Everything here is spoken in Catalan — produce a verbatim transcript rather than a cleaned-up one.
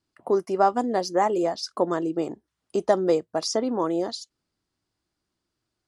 Cultivaven les dàlies com a aliment i també, per cerimònies.